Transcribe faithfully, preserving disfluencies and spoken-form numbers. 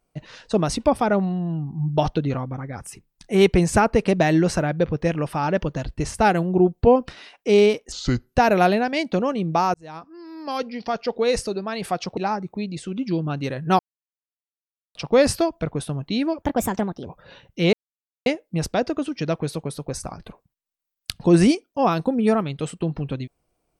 Insomma, si può fare un botto di roba, ragazzi. E pensate che bello sarebbe poterlo fare, poter testare un gruppo e settare l'allenamento non in base a mm, oggi faccio questo, domani faccio qui là, di qui, di su, di giù, ma dire no, faccio questo per questo motivo, per quest'altro motivo e, e mi aspetto che succeda questo, questo, quest'altro. Così ho anche un miglioramento sotto un punto di vista.